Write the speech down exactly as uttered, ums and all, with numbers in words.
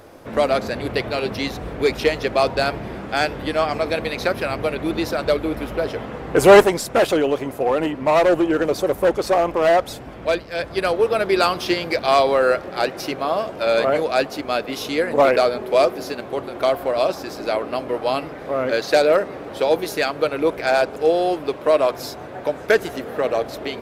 Products and new technologies, we exchange about them, and you know, I'm not going to be an exception. I'm going to do this, and I'll do it with pleasure. Is there anything special you're looking for? Any model that you're going to sort of focus on, perhaps? Well, uh, you know, we're going to be launching our Altima, uh, right. new Altima this year in right. two thousand twelve. This is an important car for us. This is our number one right. uh, seller. So obviously, I'm going to look at all the products, competitive products being